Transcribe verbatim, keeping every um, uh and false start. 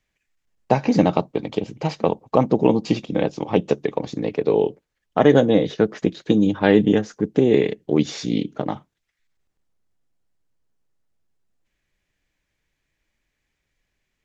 だけじゃなかったような気がする。確か他のところの知識のやつも入っちゃってるかもしれないけど、あれがね、比較的手に入りやすくて美味しいかな。